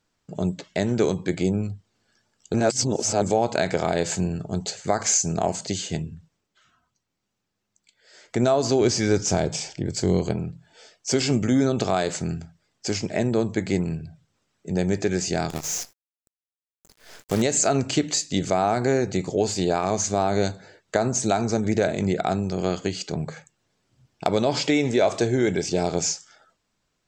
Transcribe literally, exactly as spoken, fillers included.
und Ende und Beginn und lass uns sein Wort ergreifen und wachsen auf dich hin. Genau so ist diese Zeit, liebe Zuhörerinnen, zwischen Blühen und Reifen, zwischen Ende und Beginn, in der Mitte des Jahres. Von jetzt an kippt die Waage, die große Jahreswaage, ganz langsam wieder in die andere Richtung. Aber noch stehen wir auf der Höhe des Jahres